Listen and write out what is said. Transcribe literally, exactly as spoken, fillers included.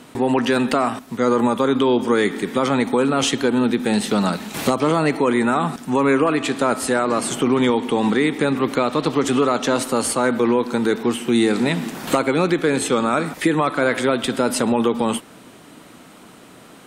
Vom urgenta pe următoare două proiecte, plaja Nicolina și Căminul de Pensionari. La plaja Nicolina vom relua licitația la sfârșitul lunii octombrie pentru ca toată procedura aceasta să aibă loc în decursul iernii. La Căminul de Pensionari, firma care a creat licitația Moldoconstrucții